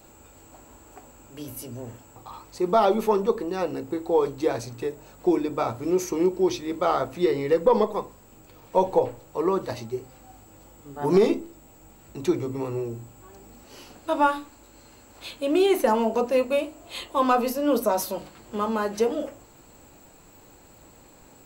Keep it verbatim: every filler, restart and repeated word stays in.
bíi ti bù. ṣé bá a wí fún ọjọ́ kìíní àná pé kó o jẹ àṣìjẹ kó o lè bá a finú soyún kó o sì lè bá a fi ẹ̀yìn rẹ gbọ́mọ kan ọkọ̀ ọlọ́jà ṣìjẹ omi ní tí òjò bímọ nù. bàbá èmi yèsì àwọn nǹkan tó yẹ pé wọ́n máa fi sínú ìsàsùn màá máa jẹ́ mọ́.